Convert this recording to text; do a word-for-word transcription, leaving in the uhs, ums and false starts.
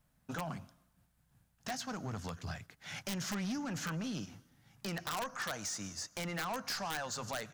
going. That's what it would have looked like. And for you and for me, in our crises and in our trials of life,